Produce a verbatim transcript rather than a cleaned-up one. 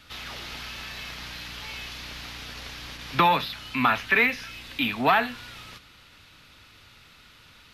dos más tres igual